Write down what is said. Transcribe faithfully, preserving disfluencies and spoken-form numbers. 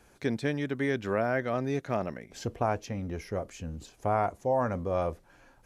continue to be a drag on the economy. Supply chain disruptions, far, far and above